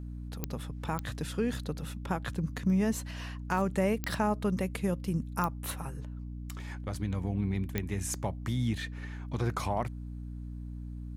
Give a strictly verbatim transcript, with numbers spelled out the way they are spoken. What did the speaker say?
oder verpackten Früchten oder verpacktem Gemüse, auch der Karton, der gehört in Abfall. Was mich noch Wunder nimmt, wenn das Papier oder der Karton